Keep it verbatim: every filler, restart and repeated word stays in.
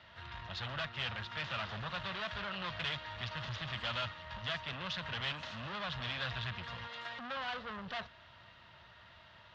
Asegura que respeta la convocatoria, pero no cree que esté justificada, ya que no se prevén nuevas medidas de ese tipo. No hay voluntad